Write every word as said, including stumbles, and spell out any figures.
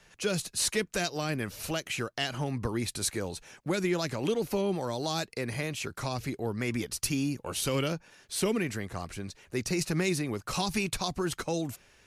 Just skip that line and flex your at-home barista skills. Whether you like a little foam or a lot, enhance your coffee, or maybe it's tea or soda. So many drink options. They taste amazing with Coffee Toppers Cold.